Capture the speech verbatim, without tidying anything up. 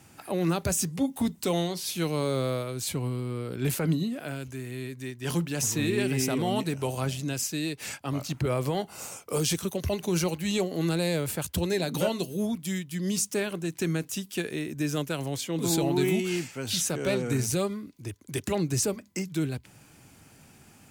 On a passé beaucoup de temps sur, euh, sur euh, les familles, euh, des, des, des rubiacées oui, récemment, est... des borraginacées un ah. petit peu avant. Euh, j'ai cru comprendre qu'aujourd'hui, on, on allait faire tourner la grande bah. roue du, du mystère des thématiques et des interventions de ce oui, rendez-vous qui s'appelle que... des hommes, des, des plantes, des hommes et de la